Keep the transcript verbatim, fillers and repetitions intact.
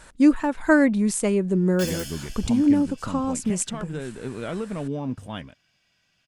You have heard you say of the murder, but do you know the cause, Mister Booth? I live in a warm climate.